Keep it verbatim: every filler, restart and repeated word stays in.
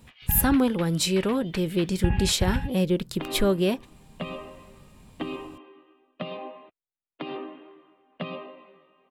Samuel Wanjiru, David Rudisha, Eliud Kipchoge,